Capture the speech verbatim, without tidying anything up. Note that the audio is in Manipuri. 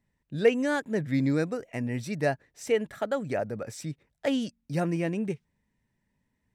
ꯂꯩꯉꯥꯛꯅ ꯔꯤꯅ꯭ꯌꯨꯑꯦꯕꯜ ꯑꯦꯅꯔꯖꯤꯗ ꯁꯦꯟ ꯊꯥꯗꯧ ꯌꯥꯗꯕ ꯑꯁꯤ ꯑꯩ ꯌꯥꯝꯅ ꯌꯥꯅꯤꯡꯗꯦ꯫